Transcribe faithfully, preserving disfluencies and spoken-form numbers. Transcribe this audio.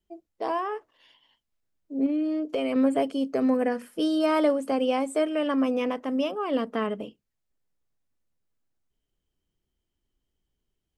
Está. Mm, tenemos aquí tomografía. ¿Le gustaría hacerlo en la mañana también o en la tarde?